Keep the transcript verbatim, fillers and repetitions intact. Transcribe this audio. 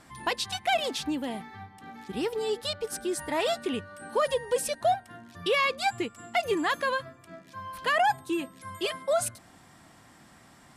почти коричневая. Древние египетские строители ходят босиком и одеты одинаково, в короткие и узкие